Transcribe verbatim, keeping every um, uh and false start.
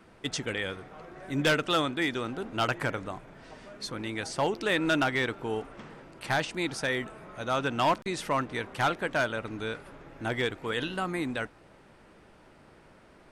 பேச்சு கிடையாது. இந்த இடத்துல வந்து இது வந்து நடக்கிறது தான். ஸோ நீங்கள் சவுத்தில் என்ன நகை இருக்கோ, காஷ்மீர் சைடு, அதாவது நார்த் ஈஸ்ட் ஃப்ரான்டியர், கால்கட்டாவிலேருந்து நகை இருக்கோ, எல்லாமே இந்த